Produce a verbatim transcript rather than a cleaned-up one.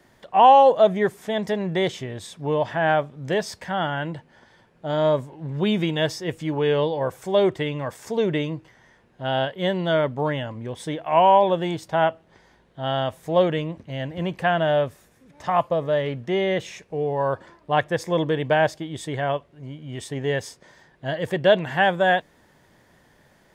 All of your Fenton dishes will have this kind of weaviness, if you will, or floating or fluting uh, in the brim. You'll see all of these type uh, floating in any kind of top of a dish, or like this little bitty basket. You see how you see this. Uh, if it doesn't have that,